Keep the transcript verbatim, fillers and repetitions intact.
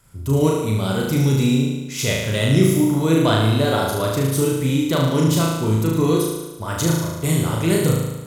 दोन इमारतींमदीं शेंकड्यांनी फूट वयर बांदिल्ल्या राजवाचेर चलपी त्या मनशाक पळयतकच म्हाजें हड्डें लागलें धड.